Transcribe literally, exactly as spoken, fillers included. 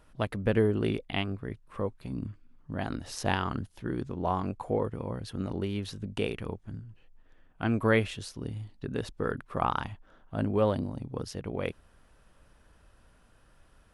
Like a bitterly angry croaking ran the sound through the long corridors when the leaves of the gate opened. Ungraciously did this bird cry. Unwillingly was it awake.